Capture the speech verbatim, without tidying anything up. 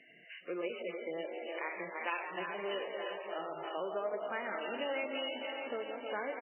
relationship, I can stop messing with um, hoes all the clown. You know what I mean? So start